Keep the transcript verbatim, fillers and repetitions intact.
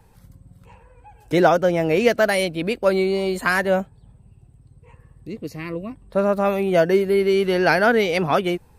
Chị lội từ nhà nghỉ ra tới đây chị biết bao nhiêu xa chưa? Biết là xa luôn á. Thôi thôi thôi bây giờ đi đi đi, đi lại đó đi, em hỏi chị.